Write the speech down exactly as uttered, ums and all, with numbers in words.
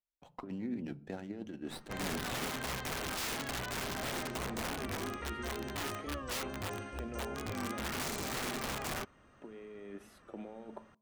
Connut une période de stagnation.